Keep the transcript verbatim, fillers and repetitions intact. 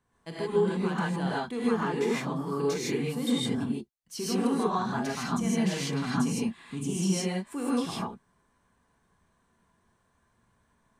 多读对话中的对话流程和指令遵循能力，其中就包含了常见的使用场景以及一些富有挑